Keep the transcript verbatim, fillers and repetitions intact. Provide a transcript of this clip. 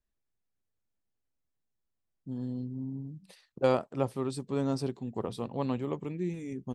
Mm, la- las flores se pueden hacer con corazón. Bueno, yo lo aprendí